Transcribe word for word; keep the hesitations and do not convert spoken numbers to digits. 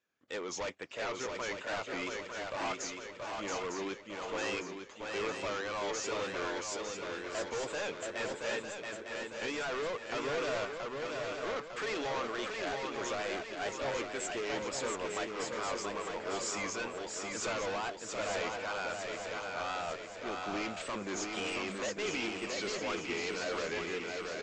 It was like the Cavs were playing crappy, the Hawks, you know, were really playing, they were firing on all cylinders at both ends. And, and, and, and, and you know, I wrote, I wrote a, I wrote a, I wrote a pretty long recap because I, I felt like this game was sort of a microcosm of the whole season. It's had a lot that I kind of uh, you know, gleaned from this game. That maybe it's just one game and I read it in.